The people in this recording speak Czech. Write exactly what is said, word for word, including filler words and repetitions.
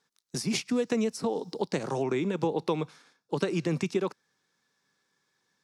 Zjišťujete něco o té roli nebo o, tom, o té identitě,